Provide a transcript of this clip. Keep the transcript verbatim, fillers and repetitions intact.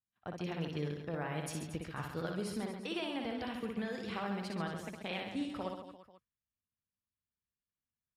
Og det har mediet Variety bekræftet. Og hvis man ikke er en af dem, der har fulgt med i How I Met Your Mother, så kan jeg lige kort